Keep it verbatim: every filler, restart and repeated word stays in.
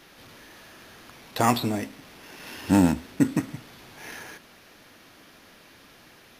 Thompsonite. Hmm.